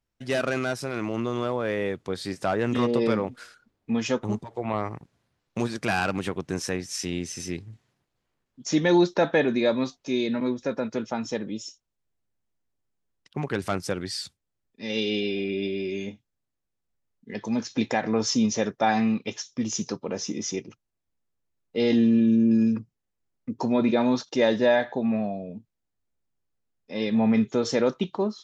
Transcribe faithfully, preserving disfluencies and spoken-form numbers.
ya renace en el mundo nuevo, eh, pues sí, estaba bien roto, Eh, pero es un Mushoku. poco más... Muy, claro, mucho Tensei, sí, sí, sí. Sí me gusta, pero digamos que no me gusta tanto el fanservice. Como que el fanservice. Eh, ¿Cómo explicarlo sin ser tan explícito, por así decirlo? El, como digamos que haya como eh, momentos eróticos